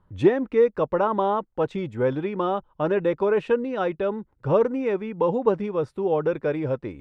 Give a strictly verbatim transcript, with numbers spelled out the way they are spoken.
જેમ કે કપડામાં, પછી જ્વેલરીમાં અને ડૅકોરેશનની આઇટમ, ઘરની એવી બહુ બધી વસ્તુ ઑર્ડર કરી હતી.